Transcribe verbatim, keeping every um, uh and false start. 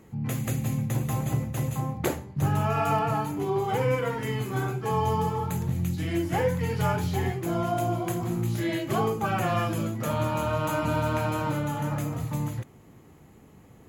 A poeira me mandou dizer que já chegou, chegou para lutar.